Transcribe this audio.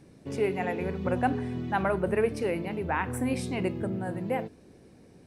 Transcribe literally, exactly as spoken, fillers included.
വെച്ച് കഴിഞ്ഞാൽ അല്ലെങ്കിൽ ഒരു മൃഗം നമ്മളെ ഉപദ്രവിച്ചു കഴിഞ്ഞാൽ ഈ വാക്സിനേഷൻ എടുക്കുന്നതിൻ്റെ